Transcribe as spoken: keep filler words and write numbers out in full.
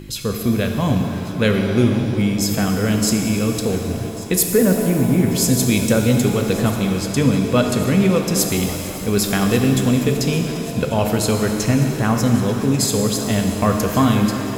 As for food at home, Larry Liu, We's founder and C E O, told me, "It's been a few years since we dug into what the company was doing, but to bring you up to speed, it was founded in twenty fifteen and offers over ten thousand locally sourced and hard-to-find